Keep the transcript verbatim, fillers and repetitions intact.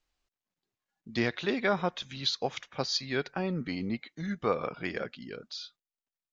Der Kläger hat, wie es oft passiert, ein wenig überreagiert.